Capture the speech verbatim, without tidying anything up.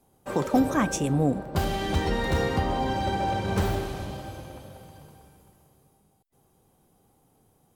普通话节目。